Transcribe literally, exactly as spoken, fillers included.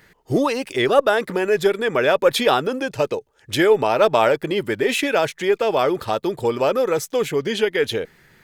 હું એક એવા બેંક મેનેજરને મળ્યા પછી આનંદિત હતો, જેઓ મારા બાળકની વિદેશી રાષ્ટ્રીયતાવાળું ખાતું ખોલવાનો રસ્તો શોધી શકે છે.